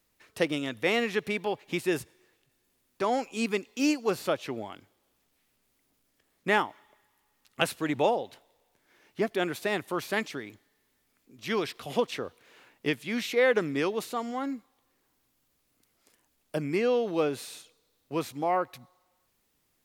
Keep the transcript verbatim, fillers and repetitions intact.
taking advantage of people. He says, don't even eat with such a one. Now, that's pretty bold. You have to understand, first century Jewish culture, if you shared a meal with someone, a meal was, was marked